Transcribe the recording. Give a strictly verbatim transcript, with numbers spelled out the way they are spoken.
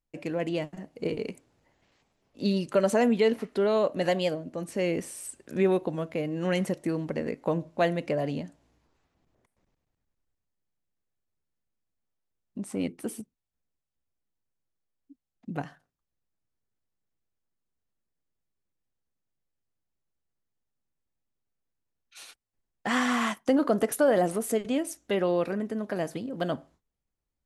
de que lo haría. eh, y conocer a mi yo del futuro me da miedo, entonces vivo como que en una incertidumbre de con cuál me quedaría. Sí, entonces va. Ah, tengo contexto de las dos series, pero realmente nunca las vi. Bueno,